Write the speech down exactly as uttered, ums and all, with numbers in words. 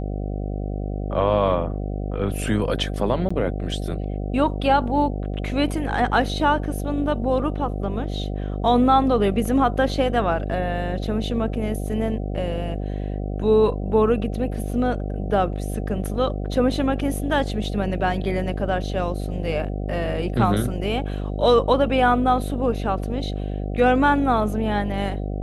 Aa, e, suyu açık falan mı bırakmıştın? Yok ya, bu küvetin a- aşağı kısmında boru patlamış. Ondan dolayı bizim hatta şey de var. E, çamaşır makinesinin e, bu boru gitme kısmı da sıkıntılı. Çamaşır makinesini de açmıştım hani ben gelene kadar şey olsun diye, e, Hı hı. yıkansın diye. O, o da bir yandan su boşaltmış. Görmen lazım yani.